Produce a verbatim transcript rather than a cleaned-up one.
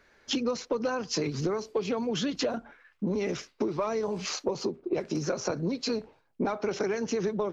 gospodarczej, wzrost poziomu życia nie wpływają w sposób jakiś zasadniczy na preferencje wyborcze.